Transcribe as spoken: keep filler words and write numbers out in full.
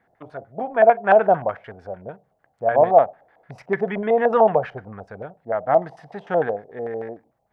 Bu merak nereden başladı sende? Yani Valla bisiklete binmeye ne zaman başladın mesela? Ya ben bisiklete şöyle, e,